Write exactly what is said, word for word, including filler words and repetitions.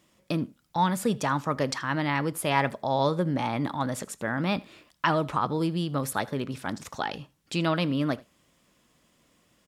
and honestly down for a good time. And I would say out of all the men on this experiment, I would probably be most likely to be friends with Clay. Do you know what I mean? Like,